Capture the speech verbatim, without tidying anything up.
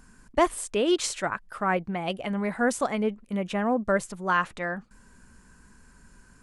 "Beth stage-struck," cried Meg, and the rehearsal ended in a general burst of laughter.